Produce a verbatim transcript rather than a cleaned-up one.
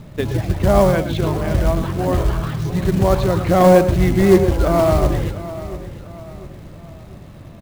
It's the Cowhead Show, man, down in Florida. You can watch on Cowhead T V. Uh,